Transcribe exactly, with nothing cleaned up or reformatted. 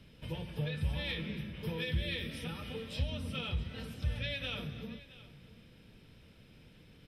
deset, devet, osem, sedem.